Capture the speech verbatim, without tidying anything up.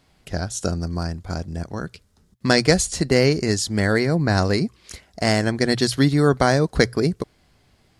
Cast on the MindPod Network. My guest today is Mary O'Malley, and I'm going to just read you her bio quickly.